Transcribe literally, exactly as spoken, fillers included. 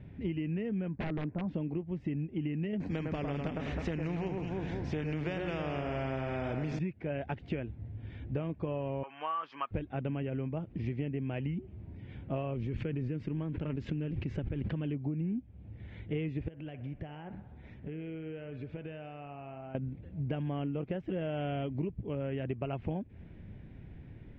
Il est né même pas longtemps, son groupe, c'est, il est né même, même pas longtemps. C'est nouveau, c'est une nouvelle euh, musique euh, actuelle. Donc, euh, moi, je m'appelle Adama Yalomba, je viens de Mali. Euh, je fais des instruments traditionnels qui s'appellent Kamalegoni. Et je fais de la guitare. Euh, je fais de, euh, dans mon orchestre euh, groupe, il euh, y a des balafons.